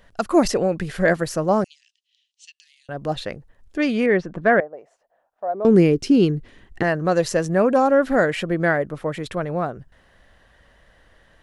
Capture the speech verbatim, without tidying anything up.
"Of course it won't be for ever so long yet," said Diana, blushing. "Three years at the very least, for I'm only eighteen, and Mother says no daughter of hers shall be married before she's twenty-one."